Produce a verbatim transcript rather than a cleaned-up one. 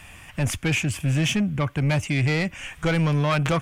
and specialist physician, Doctor Matthew Hare. Got him online. Doctor